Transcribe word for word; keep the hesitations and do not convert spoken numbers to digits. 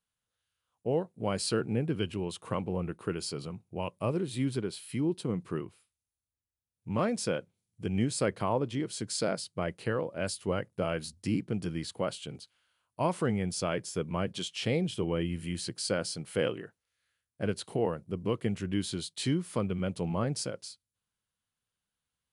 Or why certain individuals crumble under criticism while others use it as fuel to improve. Mindset: The New Psychology of Success by Carol S. Dweck dives deep into these questions, offering insights that might just change the way you view success and failure. At its core, the book introduces two fundamental mindsets: